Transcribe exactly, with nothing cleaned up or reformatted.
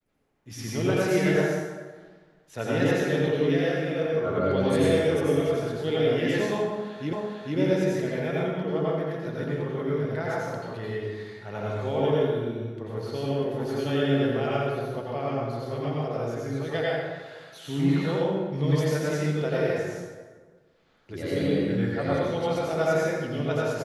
Y si no la hacías, sabías que el otro día iba a poder problemas en la escuela y eso iba, iba a desencadenar muy probablemente también un problema en casa, porque a lo mejor el profesor o profesora iba a llamar a sus papás, a su mamá para decirles, oiga, su hijo no está haciendo tareas. Le dejamos cosas para hacer y no las